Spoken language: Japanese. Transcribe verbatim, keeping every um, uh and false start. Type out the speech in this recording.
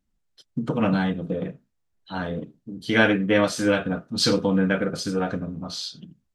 ところはないので、はい。気軽に電話しづらくなって、仕事の連絡とかしづらくなりますし。